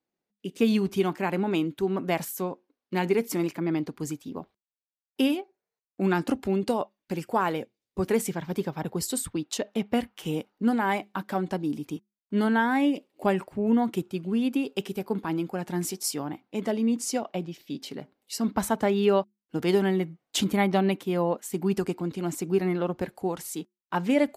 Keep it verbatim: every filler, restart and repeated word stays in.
e ti aiutino a creare momentum verso nella direzione del cambiamento positivo. E un altro punto per il quale potresti far fatica a fare questo switch è perché non hai accountability, non hai qualcuno che ti guidi e che ti accompagna in quella transizione, e dall'inizio è difficile. Ci sono passata io, lo vedo nelle centinaia di donne che ho seguito, che continuo a seguire nei loro percorsi. Avere